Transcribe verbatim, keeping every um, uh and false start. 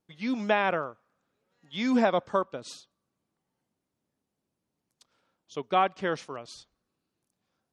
You matter. You have a purpose. So God cares for us.